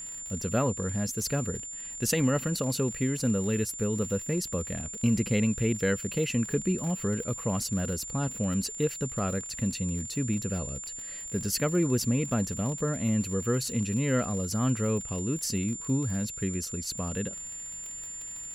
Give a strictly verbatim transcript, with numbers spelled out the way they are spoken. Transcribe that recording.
a developer has discovered. The same reference also appears in the latest build of the Facebook app, indicating paid verification could be offered across Meta's platforms if the product continued to be developed. The discovery was made by developer and reverse engineer Alessandro Paluzzi, who has previously spotted